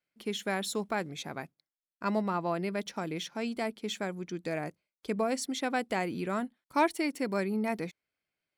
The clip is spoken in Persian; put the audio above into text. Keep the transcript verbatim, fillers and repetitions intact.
کشور صحبت می شود. اما موانع و چالش هایی در کشور وجود دارد که باعث می شود در ایران کارت اعتباری نداشته